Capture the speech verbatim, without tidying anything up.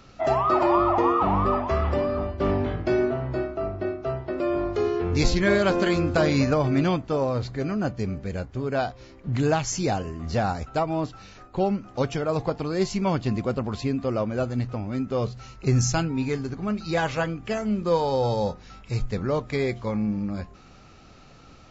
diecinueve horas treinta y dos minutos, con una temperatura glacial ya. Estamos con ocho grados cuatro décimos, ochenta y cuatro por ciento la humedad en estos momentos en San Miguel de Tucumán, y arrancando este bloque con